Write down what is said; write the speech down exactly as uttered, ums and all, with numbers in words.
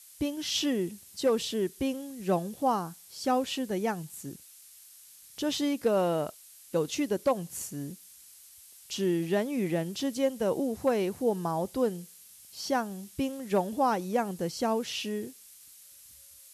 冰释就是冰融化消失的样子，这是一个有趣的动词，指人与人之间的误会或矛盾像冰融化一样的消失。